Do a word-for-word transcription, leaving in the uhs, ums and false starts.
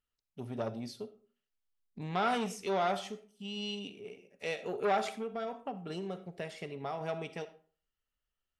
duvidar disso. Mas eu acho que é, eu, eu acho que o meu maior problema com teste animal realmente é